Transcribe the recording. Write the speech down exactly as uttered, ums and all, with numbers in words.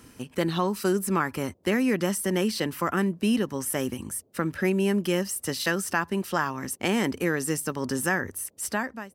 than Whole Foods Market. They're your destination for unbeatable savings, from premium gifts to show-stopping flowers and irresistible desserts. Start by